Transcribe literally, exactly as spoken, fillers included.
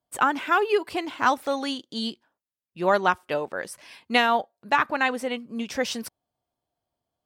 on how you can healthily eat your leftovers. Now, back when I was in a nutrition school,